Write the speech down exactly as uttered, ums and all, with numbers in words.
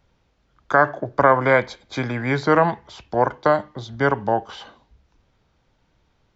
как управлять телевизором спорта sberbox